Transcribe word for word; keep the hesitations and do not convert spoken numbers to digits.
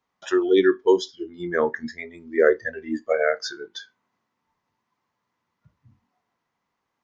later posted an email containing the identities by accident.